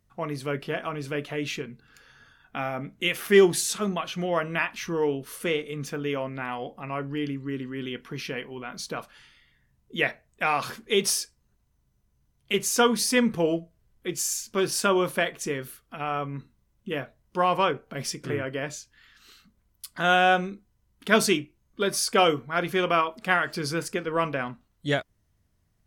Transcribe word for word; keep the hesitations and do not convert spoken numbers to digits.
on his voca- on his vacation. Um, it feels so much more a natural fit into Leon now, and I really, really, really appreciate all that stuff. Yeah, uh, it's it's so simple, it's but so effective. Um, yeah, bravo, basically, mm. I guess. Um, Kelsey, let's go. How do you feel about characters? Let's get the rundown. Yeah.